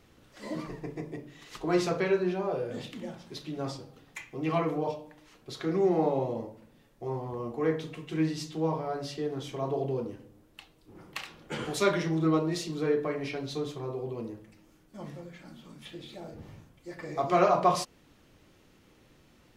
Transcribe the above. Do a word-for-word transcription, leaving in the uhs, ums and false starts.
Comment il s'appelle déjà? Espinasse. Espinasse. On ira le voir. Parce que nous, on, on collecte toutes les histoires anciennes sur la Dordogne. C'est pour ça que je vous demandais si vous n'avez pas une chanson sur la Dordogne. Non, pas de chanson spéciale. Il y a que... à part, à part...